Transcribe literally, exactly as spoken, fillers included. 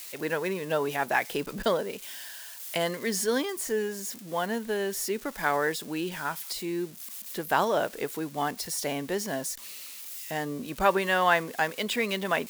We don't, we don't even know we have that capability. And resilience is one of the superpowers we have to develop if we want to stay in business. And you probably know I'm I'm entering into my